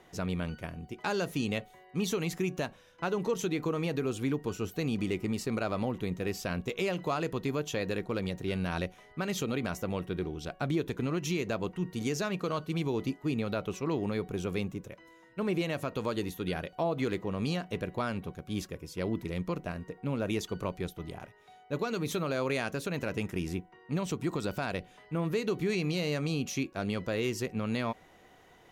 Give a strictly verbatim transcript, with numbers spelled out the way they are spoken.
esami mancanti. Alla fine mi sono iscritta ad un corso di economia dello sviluppo sostenibile che mi sembrava molto interessante e al quale potevo accedere con la mia triennale, ma ne sono rimasta molto delusa. A biotecnologie davo tutti gli esami con ottimi voti, qui ne ho dato solo uno e ho preso ventitré. Non mi viene affatto voglia di studiare, odio l'economia e per quanto capisca che sia utile e importante, non la riesco proprio a studiare. Da quando mi sono laureata sono entrata in crisi, non so più cosa fare, non vedo più i miei amici, al mio paese non ne ho